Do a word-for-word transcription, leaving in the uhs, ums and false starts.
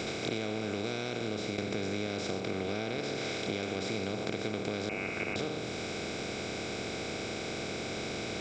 ir a un lugar, los siguientes días a otros lugares y algo así, ¿no? Por ejemplo, puede ser